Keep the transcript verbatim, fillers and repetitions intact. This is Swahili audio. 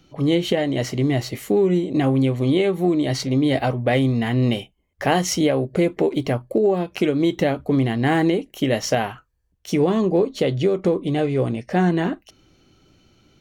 Kunyesha ni asilimia sifuri na unyevunyevu ni asilimia arobaini na nne. Kasi ya upepo itakuwa kilomita kumi na nane kila saa. Kiwango cha joto inavyoonekana